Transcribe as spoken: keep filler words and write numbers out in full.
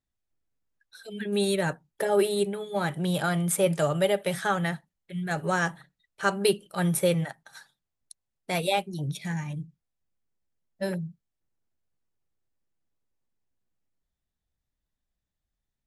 คือมันมีแบบเก้าอี้นวดมีออนเซ็นแต่ว่าไม่ได้ไปเข้านะเป็นแบบว่าพับบิกออนเซ็นอะแต่แยกหญิงชายเออ